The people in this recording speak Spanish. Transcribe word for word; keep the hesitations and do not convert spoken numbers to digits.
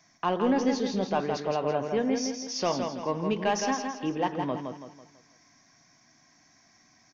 Algunas de sus notables colaboraciones son con Mi Casa y Black Moth.